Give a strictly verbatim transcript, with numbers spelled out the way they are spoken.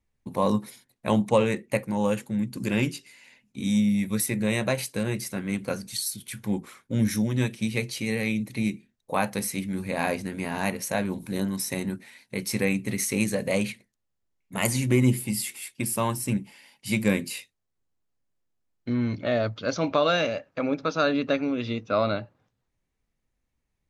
São Paulo é um polo tecnológico muito grande e você ganha bastante também por causa disso. Tipo, um júnior aqui já tira entre quatro a seis mil reais na minha área, sabe? Um pleno, um sênior já tira entre seis a dez, mais os benefícios que são, assim, gigantes. Hum, é, é, São Paulo é, é muito passada de tecnologia e tal, né?